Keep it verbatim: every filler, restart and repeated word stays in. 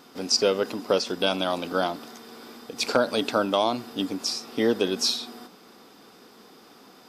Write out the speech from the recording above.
instead of a compressor down there on the ground. It's currently turned on. You can hear that it's